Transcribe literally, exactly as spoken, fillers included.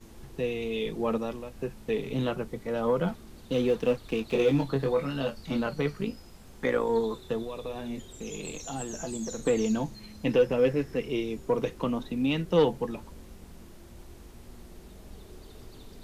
de guardarlas este, en la refrigeradora, y hay otras que creemos que se guardan en la, en la refri, pero se guardan este, al, al intemperie, ¿no? Entonces a veces eh, por desconocimiento o por las